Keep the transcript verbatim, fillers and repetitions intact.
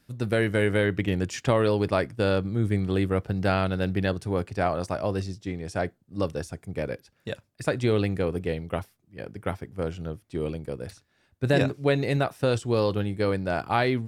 at the very, very, very beginning, the tutorial with like the moving the lever up and down and then being able to work it out. And I was like, oh, this is genius. I love this. I can get it. Yeah. It's like Duolingo, the game, graph, yeah, the graphic version of Duolingo, this. But then yeah. when in that first world, when you go in there, I